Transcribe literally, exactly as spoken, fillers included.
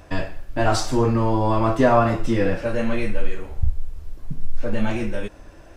Me la sforno a Mattia Vanettiere. Frate, ma che davvero? Frate, ma che davvero?